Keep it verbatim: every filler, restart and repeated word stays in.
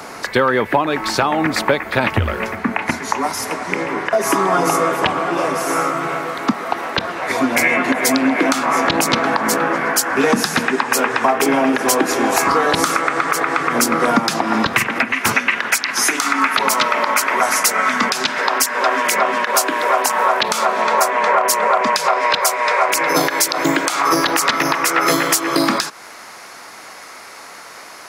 Stereophonic sound spectacular. I see myself on blessed. Blessed that Babylon is also stressed and um, singing for Rasta people.